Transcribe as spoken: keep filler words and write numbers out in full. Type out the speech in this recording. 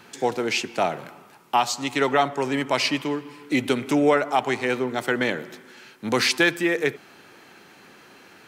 sporteve shqiptare. As një kilogram prodhimi pashitur i dëmtuar apo i hedhur nga fermerët. Mbështetje e